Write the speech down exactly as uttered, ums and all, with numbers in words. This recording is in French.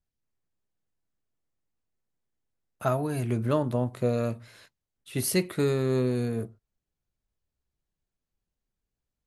Ah ouais, le blanc, donc euh, tu sais que